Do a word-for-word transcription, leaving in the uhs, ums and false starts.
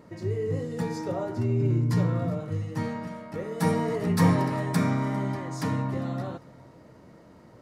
जिसका जी चाहे